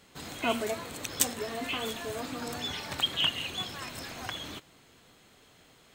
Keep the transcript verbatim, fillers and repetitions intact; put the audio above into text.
Dobra, dobra,